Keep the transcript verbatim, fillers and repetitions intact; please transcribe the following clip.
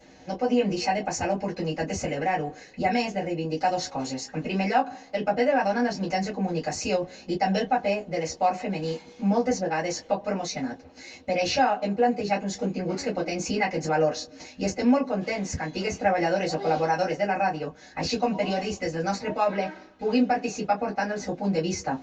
No podíem deixar de passar l'oportunitat de celebrar-ho i, a més, de reivindicar dues coses. En primer lloc, el paper de la dona en els mitjans de comunicació i també el paper de l'esport femení, moltes vegades poc promocionat. Per això, hem plantejat uns continguts que potenciïn aquests valors i estem molt contents que antigues treballadores o col·laboradores de la ràdio, així com periodistes del nostre poble, puguin participar portant el seu punt de vista.